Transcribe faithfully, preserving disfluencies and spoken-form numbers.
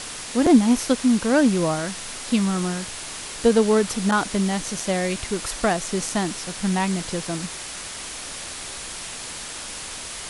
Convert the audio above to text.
"What a nice-looking girl you are," he murmured, though the words had not been necessary to express his sense of her magnetism.